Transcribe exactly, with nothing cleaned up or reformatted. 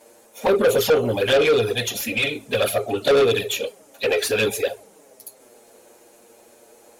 Fue profesor numerario de Derecho Civil de la Facultad de Derecho, en excedencia.